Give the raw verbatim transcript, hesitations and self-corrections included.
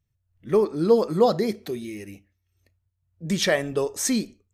Lo, lo, lo ha detto ieri, dicendo sì,